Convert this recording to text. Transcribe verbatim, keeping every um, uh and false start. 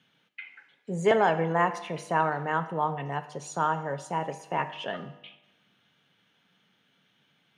Zilla relaxed her sour mouth long enough to sigh her satisfaction.